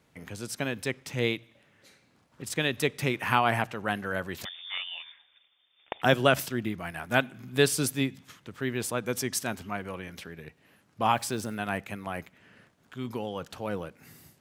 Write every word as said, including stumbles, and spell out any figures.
because it's going to dictate, it's going to dictate how I have to render everything. I've left three D by now. That, this is the, the previous slide. That's the extent of my ability in three D. Boxes, and then I can like Google a toilet.